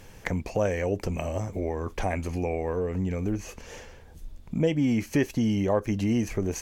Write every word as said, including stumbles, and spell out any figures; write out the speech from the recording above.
can play Ultima or Times of Lore, and you know, there's maybe fifty R P Gs for this